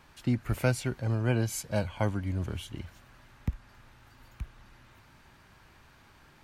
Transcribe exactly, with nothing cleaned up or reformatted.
the Professor Emeritus at Harvard University.